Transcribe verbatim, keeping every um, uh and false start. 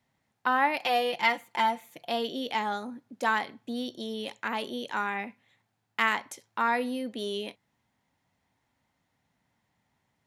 R A F F A E L dot B E I E R at R U B